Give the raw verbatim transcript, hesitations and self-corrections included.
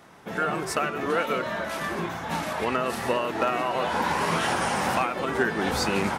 On the side of the road, one of about five hundred we've seen.